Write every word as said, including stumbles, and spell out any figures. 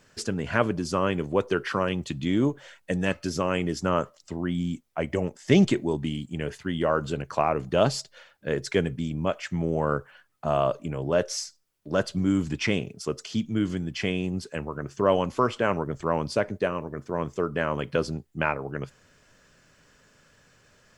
system. They have a design of what they're trying to do. And that design is not three, I don't think it will be, you know, three yards in a cloud of dust. It's going to be much more, uh, you know, let's, let's move the chains. Let's keep moving the chains. And we're going to throw on first down. We're going to throw on second down. We're going to throw on third down. Like, doesn't matter. We're going to